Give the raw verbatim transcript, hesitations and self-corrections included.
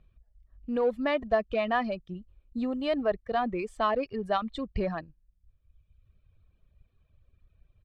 Novamed ਦਾ ਕਹਿਣਾ ਹੈ ਕਿ ਯੂਨੀਅਨ ਵਰਕਰਾਂ ਦੇ ਸਾਰੇ ਇਲਜ਼ਾਮ ਝੂਠੇ ਹਨ।